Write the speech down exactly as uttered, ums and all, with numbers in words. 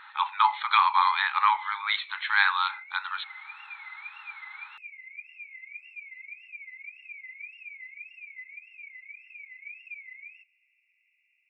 I've not forgot about it, and I've released the trailer, and there is...